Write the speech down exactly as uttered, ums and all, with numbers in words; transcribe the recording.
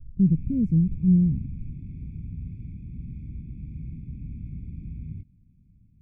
For the present, I am.